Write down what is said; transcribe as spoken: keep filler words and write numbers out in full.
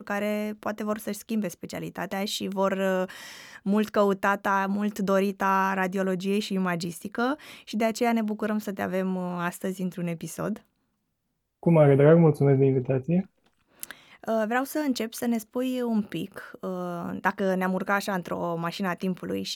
care poate vor să-și schimbe specialitatea și vor uh, mult căutata, mult dorita radiologie și imagistică și de aceea ne bucurăm să te avem uh, astăzi într-un episod. Cu mare drag, mulțumesc de invitație. Uh, vreau să încep să ne spui un pic, uh, dacă ne-am urcat așa într-o mașină a timpului și